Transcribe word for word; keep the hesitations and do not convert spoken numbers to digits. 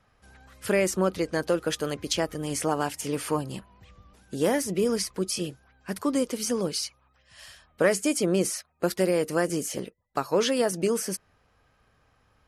Фрей смотрит на только что напечатанные слова в телефоне. Я сбилась с пути. Откуда это взялось? «Простите, мисс», — повторяет водитель. «Похоже, я сбился с...»